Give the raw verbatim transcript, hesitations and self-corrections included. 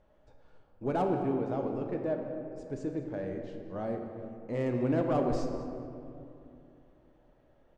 What I would do is I would look at that specific page, right? And whenever I was